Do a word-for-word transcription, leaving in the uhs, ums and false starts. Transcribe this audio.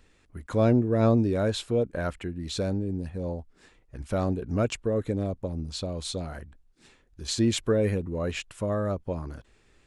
We climbed round the ice foot after descending the hill and found it much broken up on the south side. The sea spray had washed far up on it.